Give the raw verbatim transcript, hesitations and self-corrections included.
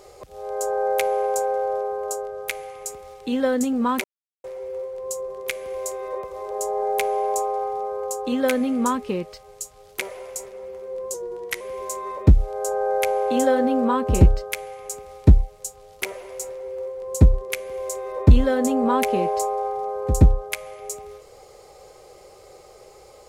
E-learning market. E-learning market. E-learning market. E-learning market.